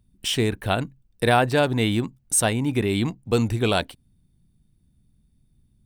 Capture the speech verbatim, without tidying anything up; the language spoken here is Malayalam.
ഷേർ ഖാൻ രാജാവിനെയും സൈനികരെയും ബന്ദികളാക്കി.